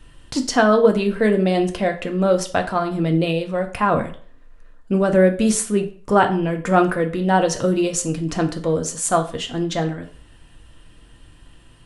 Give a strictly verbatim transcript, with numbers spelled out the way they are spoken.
to tell whether you hurt a man's character most by calling him a knave or a coward, and whether a beastly glutton or drunkard be not as odious and contemptible as a selfish ungenerate.